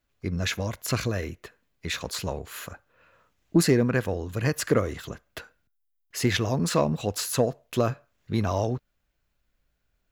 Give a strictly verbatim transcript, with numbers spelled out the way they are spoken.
in einem schwarzen Kleid ist zu laufen. Aus ihrem Revolver hat es geräuchelt. Sie ist langsam zu zotteln wie ein Alt.